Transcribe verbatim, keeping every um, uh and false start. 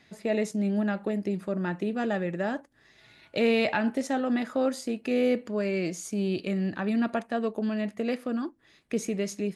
sociales ninguna cuenta informativa, la verdad. Eh, antes a lo mejor sí que, pues, si en- había un apartado como en el teléfono, que si deslizabas